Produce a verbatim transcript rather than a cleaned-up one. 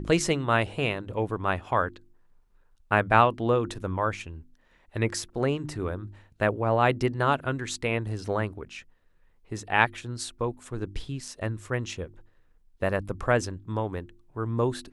Placing my hand over my heart, I bowed low to the Martian and explained to him that while I did not understand his language, his actions spoke for the peace and friendship that at the present moment were most